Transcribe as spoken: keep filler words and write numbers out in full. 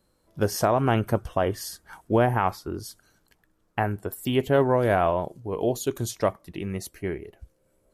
The Salamanca Place warehouses and the Theatre Royal were also constructed in this period.